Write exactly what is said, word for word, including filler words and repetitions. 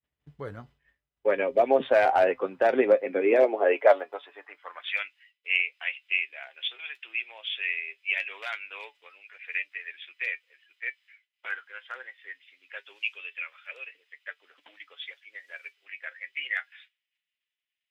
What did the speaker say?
Bueno. Bueno, vamos a, a contarle, en realidad vamos a dedicarle entonces esta información eh, a Estela. Nosotros estuvimos eh, dialogando con un referente del SUTEP. El SUTEP, para los que no saben, es el Sindicato Único de Trabajadores de Espectáculos Públicos y Afines de la República Argentina.